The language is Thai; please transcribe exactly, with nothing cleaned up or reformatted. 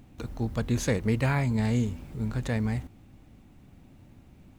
แต่กูปฏิเสธไม่ได้ไงมึงเข้าใจไหม